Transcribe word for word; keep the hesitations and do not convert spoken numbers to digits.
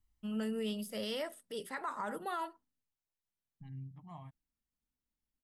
lời nguyền sẽ bị phá bỏ đúng không? Ừ, đúng rồi.